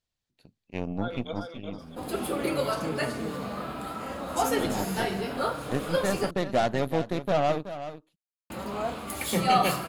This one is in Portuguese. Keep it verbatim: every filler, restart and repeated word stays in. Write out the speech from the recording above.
Eu 아, nunca 이거 encontrei 이거. isso. 좀 졸린 것 같은데? 버스 이제 간다 이제? 어? Essa pegada, aí eu voltei pra lá. Eu... 야.